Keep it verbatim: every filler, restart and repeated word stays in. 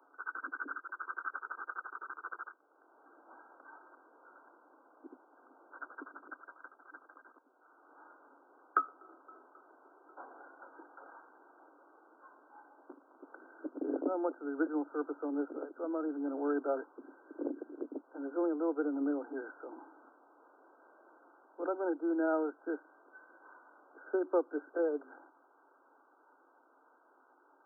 Not much of the original surface on this side, so I'm not even going to worry about it. And there's only a little bit in the middle here, so what I'm going to do now is just shape up this edge